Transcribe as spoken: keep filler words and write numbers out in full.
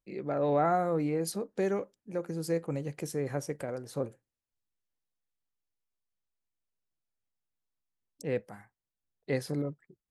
eh, va adobado y eso, pero lo que sucede con ella es que se deja secar al sol. Epa, eso es lo que...